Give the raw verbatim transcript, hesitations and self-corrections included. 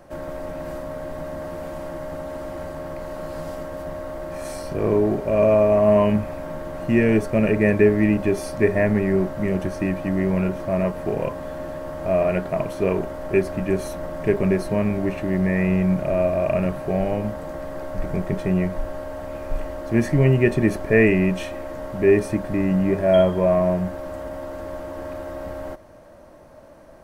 So um, here it's gonna, again, they really just they hammer you, you know, to see if you really want to sign up for uh, an account. So basically, just click on this one, which remain uh, uninformed. You can continue. So basically, when you get to this page, basically you have um,